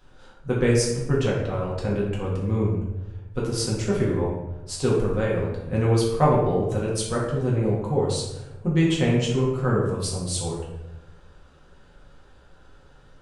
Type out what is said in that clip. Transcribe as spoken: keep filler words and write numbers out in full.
The base of the projectile tended toward the moon, but the centrifugal still prevailed, and it was probable that its rectilineal course would be changed to a curve of some sort.